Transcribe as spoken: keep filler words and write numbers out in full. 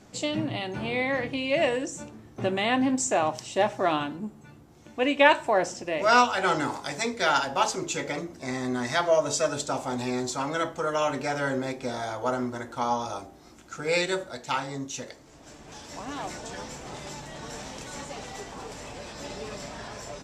And here he is, the man himself, Chef Ron. What do you got for us today? Well, I don't know. I think uh, I bought some chicken, and I have all this other stuff on hand, so I'm going to put it all together and make uh, what I'm going to call a creative Italian chicken. Wow.